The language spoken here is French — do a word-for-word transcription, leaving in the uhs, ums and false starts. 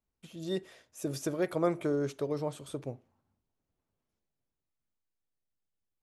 Je me suis dit, c'est c'est vrai quand même que je te rejoins sur ce point.